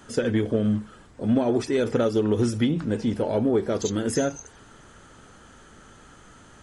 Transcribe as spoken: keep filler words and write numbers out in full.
سأبيكم مو عوشت إيرترا زلو هزبي نتيجة عمو ويكاتو مأسيات